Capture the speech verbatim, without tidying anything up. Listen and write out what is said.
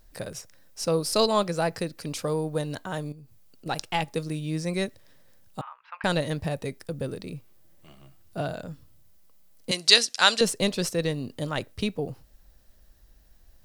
Cause so, so long as I could control when I'm like actively using it, um, some kind of empathic ability. Mm-hmm. Uh, and just, I'm just interested in, in like people.